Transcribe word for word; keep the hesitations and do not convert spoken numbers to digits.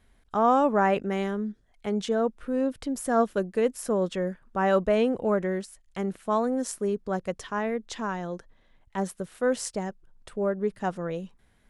"All right, ma'am," and Joe proved himself a good soldier by obeying orders and falling asleep like a tired child as the first step toward recovery.